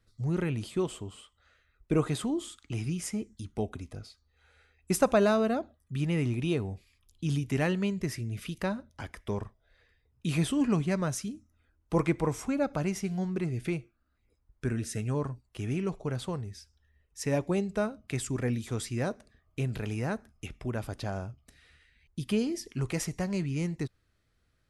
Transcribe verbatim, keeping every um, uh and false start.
muy religiosos. Pero Jesús les dice hipócritas. Esta palabra viene del griego y literalmente significa actor. Y Jesús los llama así porque por fuera parecen hombres de fe, pero el Señor, que ve los corazones, se da cuenta que su religiosidad en realidad es pura fachada. ¿Y qué es lo que hace tan evidente